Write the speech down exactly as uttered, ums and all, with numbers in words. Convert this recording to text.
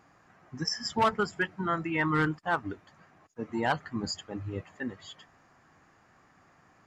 "This is what was written on the emerald tablet," said the alchemist when he had finished.